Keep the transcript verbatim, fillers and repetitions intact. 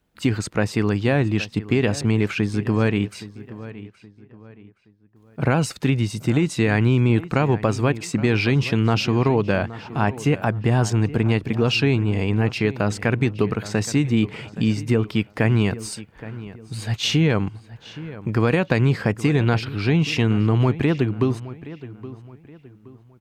— тихо спросила я, лишь теперь осмелившись заговорить. Раз в три десятилетия они имеют право позвать к себе женщин нашего рода, а те обязаны принять приглашение, иначе это оскорбит добрых соседей и сделки конец. Зачем? Говорят, они хотели наших женщин, но мой предок был...